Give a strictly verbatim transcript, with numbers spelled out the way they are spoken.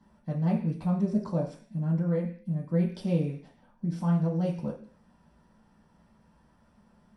At night we come to the cliff, and under it, in a great cave, we find a lakelet.